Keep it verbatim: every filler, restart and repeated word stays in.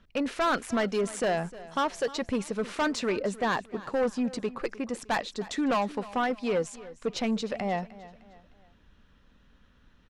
In France, my dear sir, half such a piece of effrontery as that would cause you to be quickly dispatched to Toulon for five years for change of air.